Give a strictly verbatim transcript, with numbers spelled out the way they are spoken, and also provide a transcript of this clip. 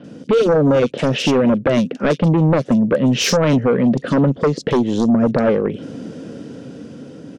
Be only a cashier in a bank, I can do nothing but enshrine her in the commonplace pages of my diary.